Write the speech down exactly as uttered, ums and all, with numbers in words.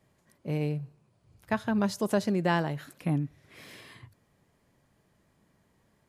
ככה מה שאת רוצה שנדע עלייך. כן.